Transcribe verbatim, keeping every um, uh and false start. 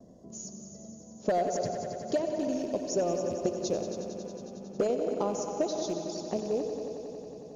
First, carefully observe the picture. Then ask questions and make